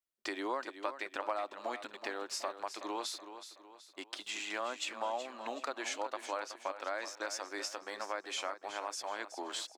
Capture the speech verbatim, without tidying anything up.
interior, tem trabalhado muito no interior do estado do Mato Grosso e que de antemão nunca deixou a Alta Floresta para trás, dessa vez também não vai deixar com relação ao recurso.